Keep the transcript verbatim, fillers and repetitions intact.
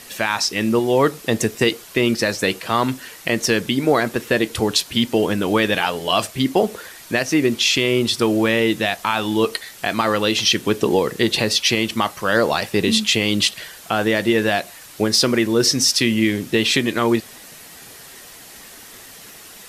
fast in the Lord and to take things as they come and to be more empathetic towards people in the way that I love people. And that's even changed the way that I look at my relationship with the Lord. It has changed my prayer life. It has mm-hmm. changed uh, the idea that when somebody listens to you, they shouldn't always